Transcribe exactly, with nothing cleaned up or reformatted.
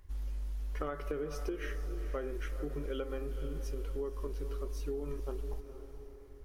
Charakteristisch bei den Spurenelementen sind hohe Konzentrationen an